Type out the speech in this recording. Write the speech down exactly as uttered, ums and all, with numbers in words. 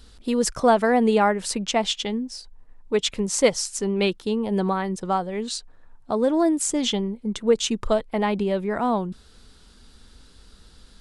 He was clever in the art of suggestions, which consists in making, in the minds of others, a little incision into which you put an idea of your own.